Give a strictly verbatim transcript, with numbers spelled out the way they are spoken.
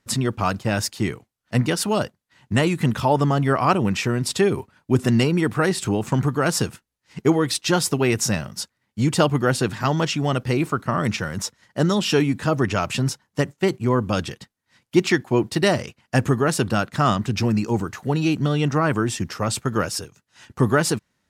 in your podcast queue. And guess what? Now you can call them on your auto insurance too with the Name Your Price tool from Progressive. It works just the way it sounds. You tell Progressive how much you want to pay for car insurance, and they'll show you coverage options that fit your budget. Get your quote today at Progressive dot com to join the over twenty-eight million drivers who trust Progressive. Progressive.